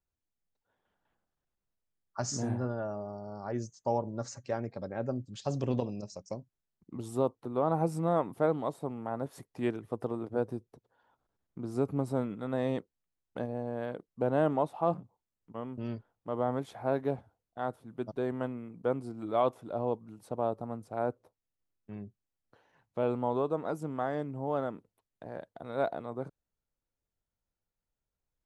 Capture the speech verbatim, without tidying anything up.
حاسس ان ما انا عايز تطور من نفسك يعني كبني ادم، انت مش حاسس بالرضا من نفسك صح؟ بالظبط، اللي هو انا حاسس ان انا فعلا مقصر مع نفسي كتير الفتره اللي فاتت. بالذات مثلا ان انا ايه، آه بنام اصحى، تمام، امم. ما بعملش حاجه، قاعد في البيت دايما، بنزل اقعد في القهوه بالسبعة تمن ساعات. امم. فالموضوع ده مأزم معايا ان هو انا، آه انا لا انا داخل